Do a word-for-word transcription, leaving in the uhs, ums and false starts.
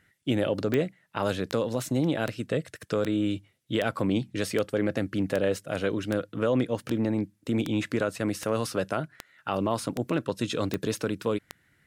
iné obdobie, ale že to vlastne nie je architekt, ktorý je ako my, že si otvoríme ten Pinterest a že už sme veľmi ovplyvnení tými inšpiráciami z celého sveta, ale mal som úplne pocit, že on tie priestory tvorí